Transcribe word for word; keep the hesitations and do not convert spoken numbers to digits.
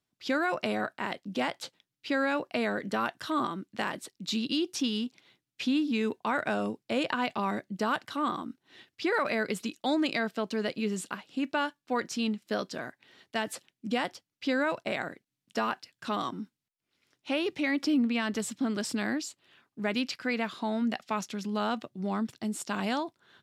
Puro Air at get puro air dot com. That's G E T P U R O A I R dot com. Puro Air is the only air filter that uses a HEPA fourteen filter. That's get puro air dot com. Hey, Parenting Beyond Discipline listeners. Ready to create a home that fosters love, warmth, and style?